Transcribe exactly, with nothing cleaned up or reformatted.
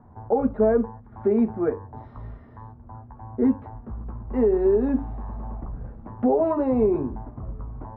all-time favorite. It is bowling.